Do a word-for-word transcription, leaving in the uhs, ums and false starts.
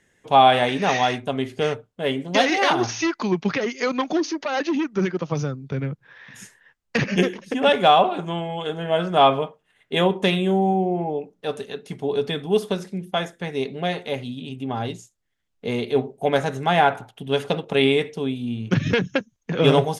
Pai, aí não, aí também fica. Aí não E vai aí é um ganhar. ciclo, porque aí eu não consigo parar de rir do que eu tô fazendo, entendeu? Que legal, eu não, eu não imaginava. Eu tenho, eu, te- eu, tipo, eu tenho duas coisas que me faz perder. Uma é, é rir demais. É, eu começo a desmaiar, tipo, tudo vai ficando preto e, e eu não Aham.